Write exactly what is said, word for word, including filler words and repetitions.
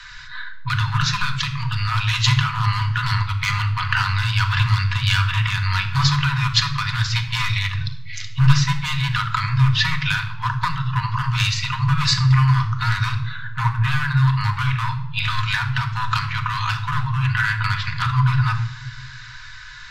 But ஒரு சில website மட்டும்தான் லெஜிட்டான அமௌண்ட்டு நமக்கு பேமெண்ட் பண்ணுறாங்க எவ்ரி மந்த் எவ்ரி டே அந்த மாதிரி. நான் சொல்கிற இந்த வெப்சைட் பார்த்தீங்கன்னா சிபிஐ லீடு. இந்த சிபிஐ லீட் டாட் காம் இந்த வெப்சைட்டில் ஒர்க் பண்ணுறது ரொம்ப ரொம்ப ஈஸி, ரொம்பவே சிம்பிளான ஒர்க் தான் இது. நமக்கு தேவையானது ஒரு மொபைலோ இல்லை ஒரு லேப்டாப்போ கம்ப்யூட்டரோ அது கூட ஒரு இன்டர்நெட் கனெக்ஷன் அது மட்டும் இருந்தால்